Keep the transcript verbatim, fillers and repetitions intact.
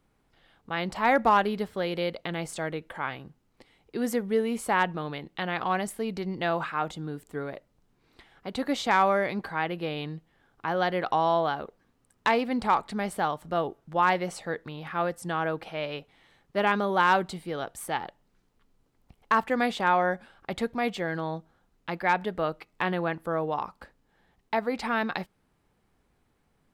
My entire body deflated and I started crying. It was a really sad moment, and I honestly didn't know how to move through it. I took a shower and cried again. I let it all out. I even talked to myself about why this hurt me, how it's not okay, that I'm allowed to feel upset. After my shower, I took my journal, I grabbed a book, and I went for a walk. Every time I